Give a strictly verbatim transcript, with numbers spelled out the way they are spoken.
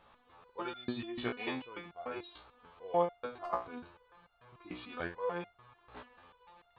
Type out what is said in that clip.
what it is to use your Android device on a tablet, P C like mine.